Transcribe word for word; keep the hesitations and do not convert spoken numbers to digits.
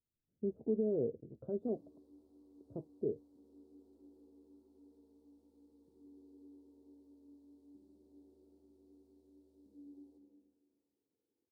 で、そこで会社を買って、